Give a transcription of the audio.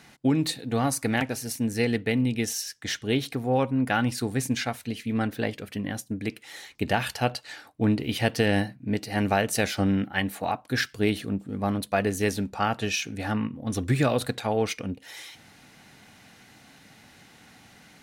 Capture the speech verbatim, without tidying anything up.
Und du hast gemerkt, das ist ein sehr lebendiges Gespräch geworden, gar nicht so wissenschaftlich, wie man vielleicht auf den ersten Blick gedacht hat. Und ich hatte mit Herrn Walzer schon ein Vorabgespräch und wir waren uns beide sehr sympathisch. Wir haben unsere Bücher ausgetauscht und